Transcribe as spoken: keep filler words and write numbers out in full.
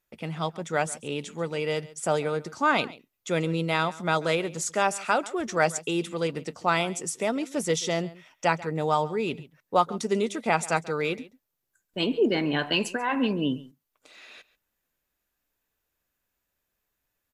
that can help address age-related cellular decline. Joining me now from L A to discuss how to address age-related declines is family physician, Doctor Noelle Reed. Welcome to the NutriCast, Doctor Reed. Thank you, Danielle. Thanks for having me.